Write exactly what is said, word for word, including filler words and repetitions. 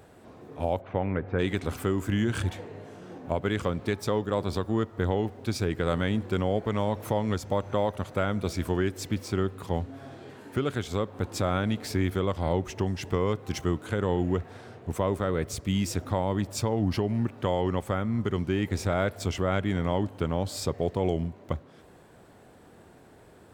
Angefangen hat es eigentlich viel früher. Aber ich könnte jetzt auch gerade so gut behaupten, es hat am einen oben angefangen, ein paar Tage nachdem, dass ich von Witzbi zurückkam. Vielleicht war es etwa zehn Uhr, vielleicht eine halbe Stunde später, spielt keine Rolle. Auf jeden Fall hatte es Speisen wie Zoll, Schummertal, November und ich ein Herz so schwer wie einen alten, nassen Bodenlumpen.